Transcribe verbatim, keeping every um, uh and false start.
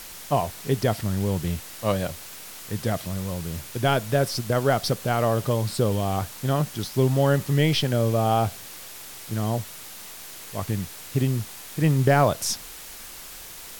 Oh, it definitely will be. Oh, yeah. It definitely will be. But that that's that wraps up that article. So, uh, you know, just a little more information of, uh, you know, fucking hidden, hidden ballots.